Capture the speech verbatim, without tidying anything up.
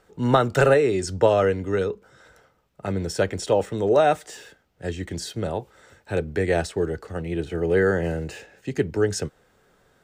Monterey's Bar and Grill. I'm in the second stall from the left, as you can smell. Had a big-ass order of carnitas earlier, and if you could bring some